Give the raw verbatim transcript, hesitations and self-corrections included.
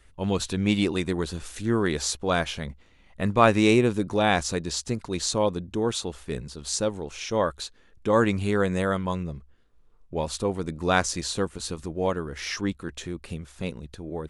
Almost immediately there was a furious splashing, and by the aid of the glass I distinctly saw the dorsal fins of several sharks darting here and there among them, whilst over the glassy surface of the water a shriek or two came faintly toward